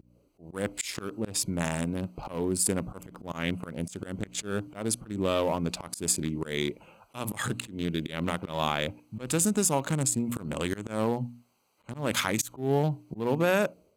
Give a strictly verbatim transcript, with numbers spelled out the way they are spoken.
ripped shirtless men posed in a perfect line for an Instagram picture, that is pretty low on the toxicity rate of our community, I'm not gonna lie. But doesn't this all kind of seem familiar though? Kind of like high school, a little bit?